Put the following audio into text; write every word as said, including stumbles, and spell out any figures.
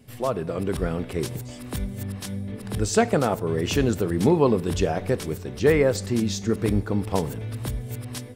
flooded underground cables. The second operation is the removal of the jacket with the J S T stripping component.